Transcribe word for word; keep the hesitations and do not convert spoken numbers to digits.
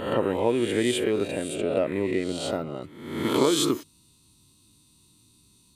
Covering Hollywood's various failed attempts to adapt Neil Gaiman's Sandman. We close the